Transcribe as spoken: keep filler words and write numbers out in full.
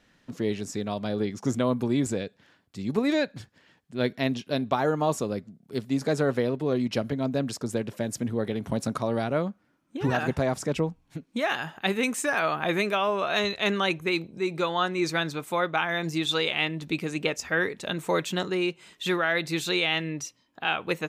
free agency in all my leagues because no one believes it. Do you believe it? Like, and and Byram also, like, if these guys are available, are you jumping on them just because they're defensemen who are getting points on Colorado? Yeah. Who have a good playoff schedule? Yeah, I think so. I think I'll, and, and like they, they go on these runs before. Byram's usually end because he gets hurt, unfortunately. Girard's usually end uh, with a